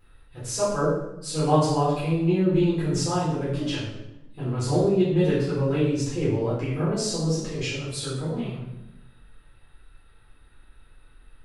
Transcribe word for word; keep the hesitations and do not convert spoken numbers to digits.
At supper, Sir Launcelot came near being consigned to the kitchen, and was only admitted to the ladies' table at the earnest solicitation of Sir Gawain.